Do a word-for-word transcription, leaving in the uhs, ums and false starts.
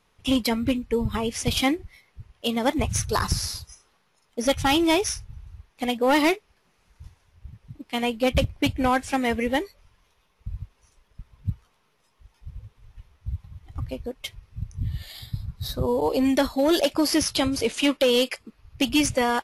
directly jump into Hive session in our next class. Is that fine, guys? Can I go ahead? Can I get a quick nod from everyone? Okay, good. So in the whole ecosystems, if you take, Pig is the